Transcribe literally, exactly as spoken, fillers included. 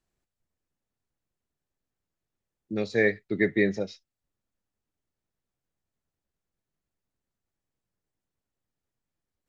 No sé, ¿tú qué piensas?